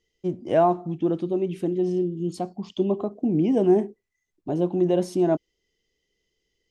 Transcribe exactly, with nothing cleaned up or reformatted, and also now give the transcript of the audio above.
é uma cultura totalmente diferente, às vezes a gente se acostuma com a comida, né? Mas a comida era assim, era